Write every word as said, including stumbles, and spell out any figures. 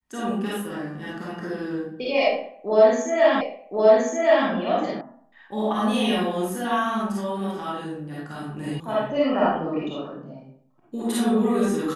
좀 웃겼어요. 약간 그, 이게 원스랑 원스랑 이어져 어, 아니에요. 원스랑 전혀 다른 약간, 네. 같은 감독이죠, 근데. 오, 잘 모르겠어요.